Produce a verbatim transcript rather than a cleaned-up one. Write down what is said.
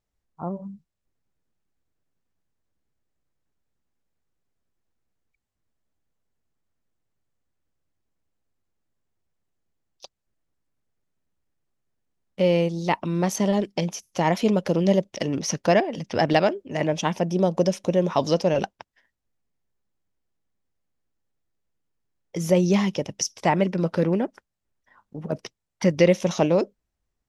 اه. إيه لا، مثلا انت تعرفي المكرونه اللي بت... المسكره اللي بتبقى بلبن، لان انا مش عارفه دي موجوده في كل المحافظات ولا لا. زيها كده بس بتتعمل بمكرونه وبتتضرب في الخلاط.